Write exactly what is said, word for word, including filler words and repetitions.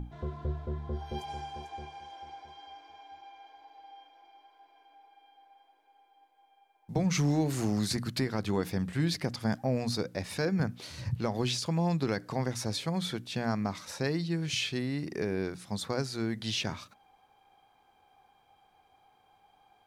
Bonjour, vous écoutez Radio F M plus, quatre-vingt-onze F M. L'enregistrement de la conversation se tient à Marseille chez euh, Françoise Guichard.